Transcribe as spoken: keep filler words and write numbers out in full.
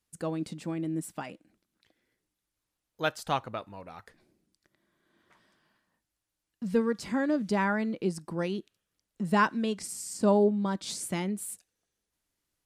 going to join in this fight. Let's talk about MODOK. The return of Darren is great. That makes so much sense.